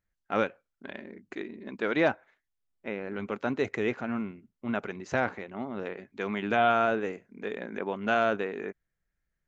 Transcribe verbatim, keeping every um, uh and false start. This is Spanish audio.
a ver, eh, que en teoría eh, lo importante es que dejan un, un aprendizaje, ¿no? De, de humildad, de, de- de bondad, de,